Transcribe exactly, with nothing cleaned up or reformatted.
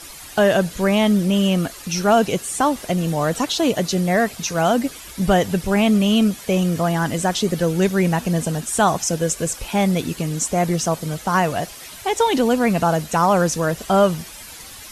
a, a brand name drug itself anymore. It's actually a generic drug, but the brand name thing going on is actually the delivery mechanism itself. So this this pen that you can stab yourself in the thigh with, and it's only delivering about a dollar's worth of